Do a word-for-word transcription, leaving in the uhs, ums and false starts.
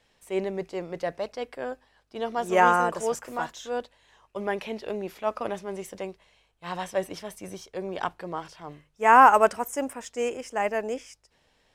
Szene mit, dem, mit der Bettdecke, die nochmal so ja, riesengroß gemacht wird. Und man kennt irgendwie Flocke und dass man sich so denkt, ja, was weiß ich, was die sich irgendwie abgemacht haben. Ja, aber trotzdem verstehe ich leider nicht,